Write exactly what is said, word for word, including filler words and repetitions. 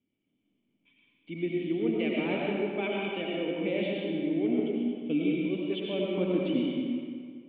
Die Mission der Wahlbeobachter der Europäischen Union verlief ausgesprochen positiv.